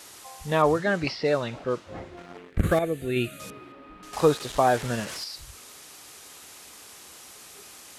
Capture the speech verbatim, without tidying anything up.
Now we're going to be sailing for probably close to five minutes.